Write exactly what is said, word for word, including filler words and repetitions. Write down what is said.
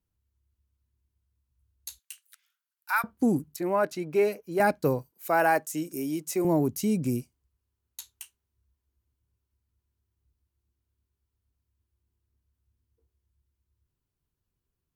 Ápù tí wọ́n ti gé yàtọ̀ fara ti èyí tí wọn ò tíì gé.